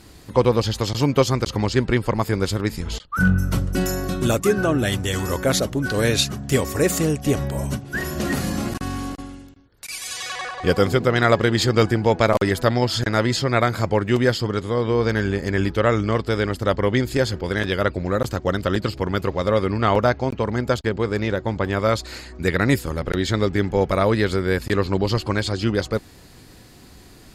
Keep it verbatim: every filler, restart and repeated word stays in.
Con todos estos asuntos, antes como siempre, información de servicios. La tienda online de Eurocasa punto es te ofrece el tiempo. Y atención también a la previsión del tiempo para hoy. Estamos en aviso naranja por lluvia, sobre todo en el, en el litoral norte de nuestra provincia. Se podrían llegar a acumular hasta cuarenta litros por metro cuadrado en una hora, con tormentas que pueden ir acompañadas de granizo. La previsión del tiempo para hoy es de cielos nubosos con esas lluvias